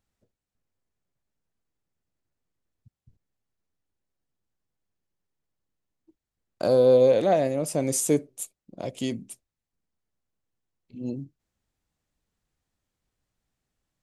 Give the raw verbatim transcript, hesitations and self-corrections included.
أه لا يعني مثلا الست اكيد. مم.